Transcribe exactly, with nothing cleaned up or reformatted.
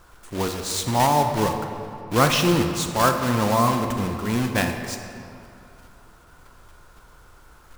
was a small brook, rushing and sparkling along between green banks.